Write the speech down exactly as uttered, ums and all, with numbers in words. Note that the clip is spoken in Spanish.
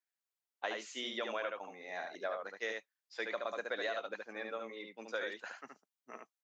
ahí sí yo muero con mi idea. Y la verdad es que soy capaz de pelear defendiendo mi punto de vista.